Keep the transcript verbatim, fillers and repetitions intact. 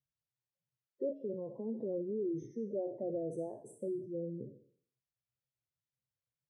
D'autres rencontres ont lieu au Shuga Tadasa Stadium.